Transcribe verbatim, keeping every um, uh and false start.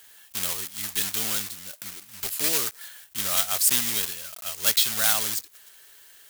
you know, you've been doing before. You know, I've seen you at uh, election rallies.